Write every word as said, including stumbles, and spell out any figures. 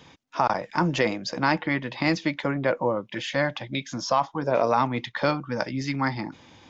Hi, I'm James, and I created hands free coding dot org to share techniques and software that allow me to code without using my hands.